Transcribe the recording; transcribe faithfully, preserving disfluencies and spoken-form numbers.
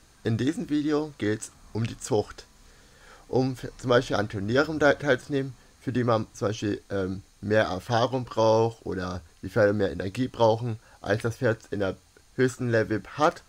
In diesem Video geht es um die Zucht. Um zum Beispiel an Turnieren teilzunehmen, für die man zum Beispiel ähm, mehr Erfahrung braucht oder die Pferde mehr Energie brauchen, als das Pferd in der höchsten Level hat,